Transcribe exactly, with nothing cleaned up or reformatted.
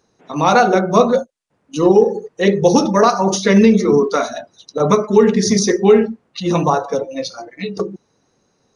हमारा लगभग जो एक बहुत बड़ा आउटस्टैंडिंग जो होता है, लगभग कोल्ड टीसी से कोल्ड की हम बात करने जा रहे हैं, तो